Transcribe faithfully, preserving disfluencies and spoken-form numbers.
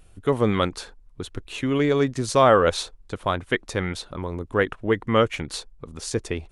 The government was peculiarly desirous to find victims among the great Whig merchants of the city.